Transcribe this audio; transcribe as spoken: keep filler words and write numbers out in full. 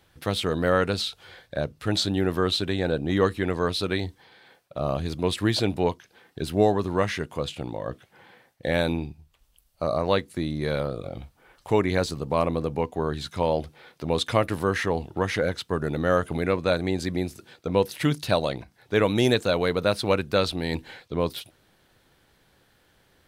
professor emeritus at Princeton University and at New York University. Uh, his most recent book is War with Russia, question mark. And uh, I like the uh, quote he has at the bottom of the book where he's called the most controversial Russia expert in America. And we know what that means. He means the most truth-telling. They don't mean it that way, but that's what it does mean. The most